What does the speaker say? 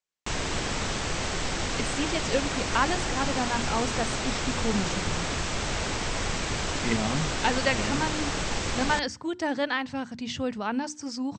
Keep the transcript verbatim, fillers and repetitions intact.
Es sieht jetzt irgendwie alles gerade danach aus, dass ich die Komische bin. Ja. Also da kann man, wenn man ist gut darin, einfach die Schuld woanders zu suchen.